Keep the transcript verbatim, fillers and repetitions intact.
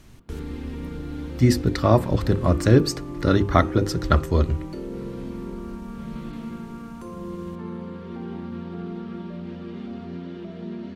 Dies betraf auch den Ort selbst, da die Parkplätze knapp wurden.